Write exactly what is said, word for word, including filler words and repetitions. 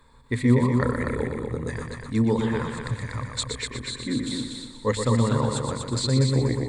If you are any older than that, you will have to have a special excuse, or someone else will have to sing it for you.